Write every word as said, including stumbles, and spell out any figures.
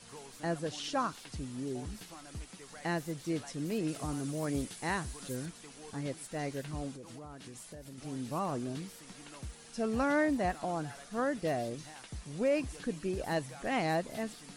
as a shock to you, as it did to me on the morning after I had staggered home with Roger's seventeen volumes, to learn that on her day, wigs could be as bad as